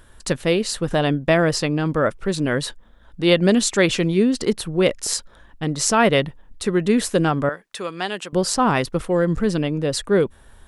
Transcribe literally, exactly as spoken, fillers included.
To face with an embarrassing number of prisoners, the administration used its wits and decided to reduce the number to a manageable size before imprisoning this group.